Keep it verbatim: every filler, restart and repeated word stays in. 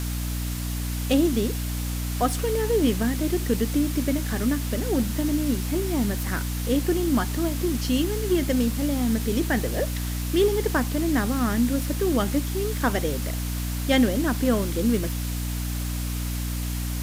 එහිදී ඔස්ට්‍රේලියාවේ විවාදයට තුඩු දී තිබෙන කරුණක් වන උද්දමනයේ ඉහළ යෑම සහ ඒ තුලින් මතුව ඇති ජීවන වියදම ඉහළ යෑම පිළිබඳව මීළඟට පත්වන නව ආණ්ඩුව සතු වගකීම් කවරේද යනුවෙන් අපි ඔවුන්ගෙන් විමසමු.